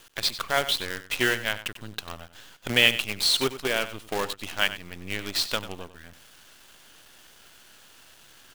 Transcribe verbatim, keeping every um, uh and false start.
As he crouched there, peering after Quintana, a man came swiftly out of the forest behind him and nearly stumbled over him.